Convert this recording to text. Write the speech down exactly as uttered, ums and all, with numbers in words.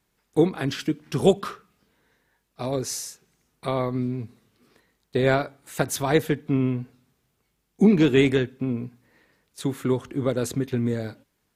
um ein Stück Druck aus ähm, der verzweifelten, ungeregelten Zuflucht über das Mittelmeer